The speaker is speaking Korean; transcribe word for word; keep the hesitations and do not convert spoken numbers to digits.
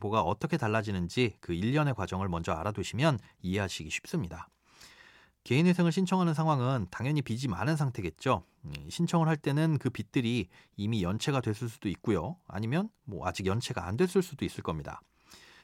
뭐가 어떻게 달라지는지 그 일련의 과정을 먼저 알아두시면 이해하시기 쉽습니다. 개인회생을 신청하는 상황은 당연히 빚이 많은 상태겠죠. 신청을 할 때는 그 빚들이 이미 연체가 됐을 수도 있고요. 아니면 뭐 아직 연체가 안 됐을 수도 있을 겁니다.